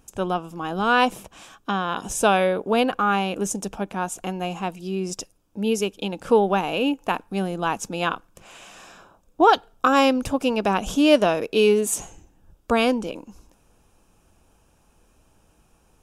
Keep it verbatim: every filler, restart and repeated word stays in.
the love of my life. Uh, so when I listen to podcasts and they have used music in a cool way, that really lights me up. What I'm talking about here, though, is branding.